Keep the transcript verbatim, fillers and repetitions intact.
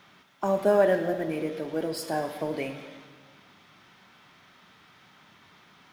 Although it eliminated the Whittle-style folding.